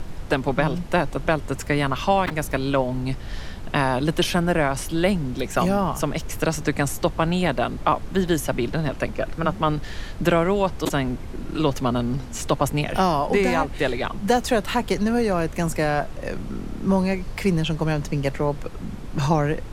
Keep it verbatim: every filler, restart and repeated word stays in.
på bältet. Att bältet ska gärna ha en ganska lång, eh, lite generös längd liksom, ja. som extra så att du kan stoppa ner den. Ja, vi visar bilden helt enkelt. Men att man drar åt och sen låter man den stoppas ner. Ja, och det är där, alltid elegant. Där tror jag att hacket, nu har jag ett ganska, eh, många kvinnor som kommer hem till min garderob har